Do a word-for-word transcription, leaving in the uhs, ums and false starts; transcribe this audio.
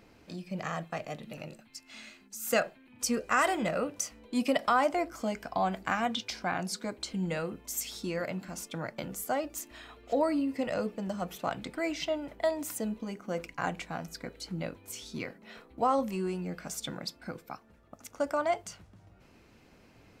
you can add by editing a note. So to add a note, you can either click on Add Transcript to Notes here in Customer Insights, or you can open the HubSpot integration and simply click Add Transcript to Notes here while viewing your customer's profile. Let's click on it.